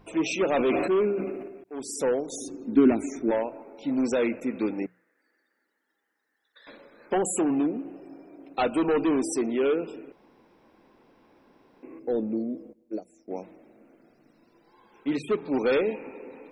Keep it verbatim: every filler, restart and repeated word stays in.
réfléchir avec eux au sens de la foi qui nous a été donnée. Pensons-nous à demander au Seigneur en nous la foi? Il se pourrait